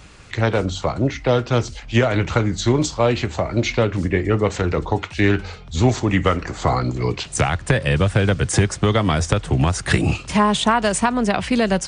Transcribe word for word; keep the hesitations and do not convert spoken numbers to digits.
eines Veranstalters, hier eine traditionsreiche Veranstaltung wie der Elberfelder Cocktail so vor die Wand gefahren wird. Sagte Elberfelder Bezirksbürgermeister Thomas Kring. Ja, schade, es haben uns ja auch viele dazu